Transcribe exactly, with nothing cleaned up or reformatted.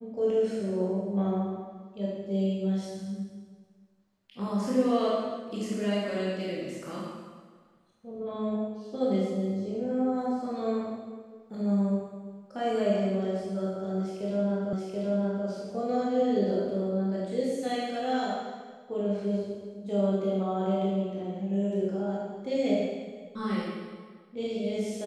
ゴルフを、まあ、やっていましたね。その、そうですね。自分は、その、あの、海外で生まれ育ったんですけど、なんか、なんかそこのルールだと、なんかじゅっさいからゴルフ場で回れるみたいなルールがあって、で、じゅっさい